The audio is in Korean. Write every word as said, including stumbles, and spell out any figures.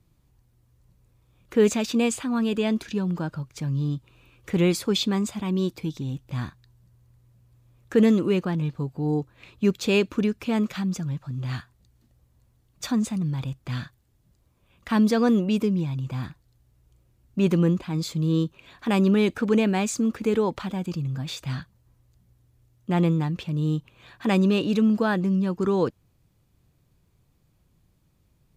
그 자신의 상황에 대한 두려움과 걱정이 그를 소심한 사람이 되게 했다. 그는 외관을 보고 육체의 불유쾌한 감정을 본다. 천사는 말했다. 감정은 믿음이 아니다. 믿음은 단순히 하나님을 그분의 말씀 그대로 받아들이는 것이다. 나는 남편이 하나님의 이름과 능력으로